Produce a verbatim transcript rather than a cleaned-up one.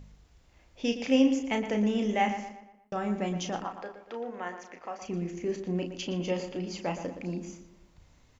He claims Anthony left the joint venture after two months because he refused to make changes to his recipes.